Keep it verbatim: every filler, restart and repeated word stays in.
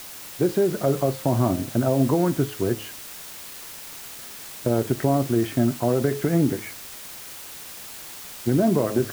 This is Al-Asfahani, and I'm going to switch uh, to translation Arabic to English. Remember, this